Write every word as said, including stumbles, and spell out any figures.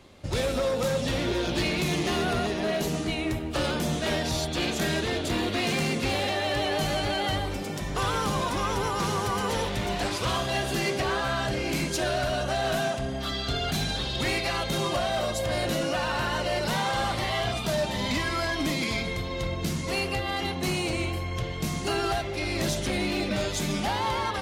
We're nowhere near the end. The best is ready to begin. Oh, as long as we got each other, we got the world spinning right in our hands, baby, you and me. We gotta be the luckiest dreamers who know.